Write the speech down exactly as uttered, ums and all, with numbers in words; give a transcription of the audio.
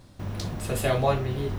แซลมอนไหมพี่